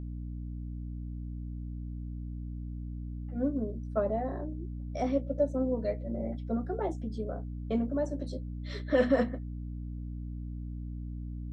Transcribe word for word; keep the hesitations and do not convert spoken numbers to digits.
Uhum. Fora a reputação do lugar também, né? Tipo, eu nunca mais pedi lá. Eu nunca mais vou pedir.